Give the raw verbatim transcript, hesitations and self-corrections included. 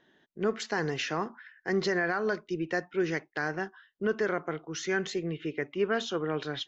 No obstant això, en general l'activitat projectada no té repercussions significatives sobre els aspectes